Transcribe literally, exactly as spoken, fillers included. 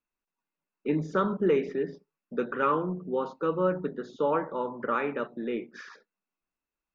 In some places, the ground was covered with the salt of dried-up lakes.